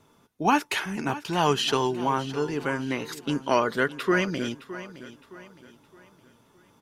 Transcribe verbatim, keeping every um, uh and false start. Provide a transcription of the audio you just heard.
What kind of plough should one deliver next in order to remain?